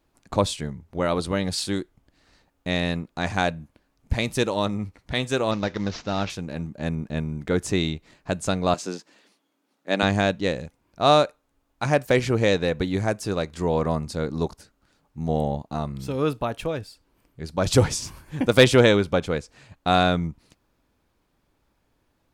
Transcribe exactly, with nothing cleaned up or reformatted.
costume where I was wearing a suit and I had painted on painted on like a mustache and, and, and, and goatee, had sunglasses, and I had yeah uh I had facial hair there, but you had to like draw it on so it looked more um so it was by choice. It was by choice. The facial hair was by choice. Um